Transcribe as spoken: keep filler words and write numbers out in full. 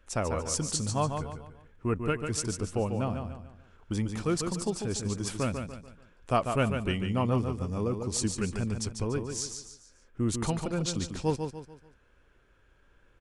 Tower Simpson Harker, who had breakfasted before nine, was in close consultation with his friend, that friend being none other than the local superintendent of police, who was confidentially close.